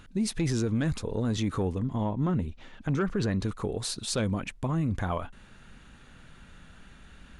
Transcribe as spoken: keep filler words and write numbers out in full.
These pieces of metal, as you call them, are money, and represent, of course, so much buying power.